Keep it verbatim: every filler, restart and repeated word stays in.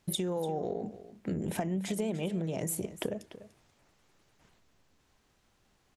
就嗯，反正之间也没什么联系。对对。